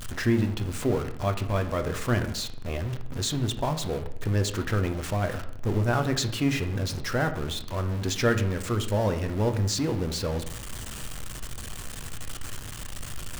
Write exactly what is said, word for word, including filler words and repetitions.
retreated to the fort occupied by their friends, and, as soon as possible, commenced returning the fire, but without execution, as the trappers, on discharging their first volley, had well concealed themselves